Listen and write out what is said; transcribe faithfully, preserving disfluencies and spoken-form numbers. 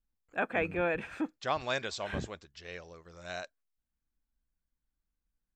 Okay, good. John Landis almost went to jail over that.